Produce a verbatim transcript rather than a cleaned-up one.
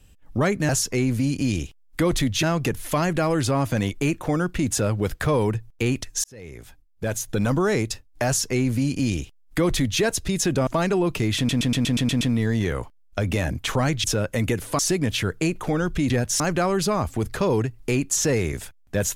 Right now, S A V E. Go to now, get five dollars off any eight-corner pizza with code eight save. That's the number eight, S A V E. Go to Jets Pizza. Find a location near you. Again, try pizza and get five signature eight-corner pizza. five dollars off with code eight save. That's